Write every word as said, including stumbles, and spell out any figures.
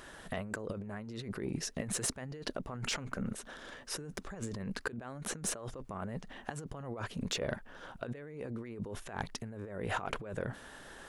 angle of ninety degrees and suspend it upon trunkens, so that the President could balance himself upon it as upon a rocking chair, a very agreeable fact in the very hot weather.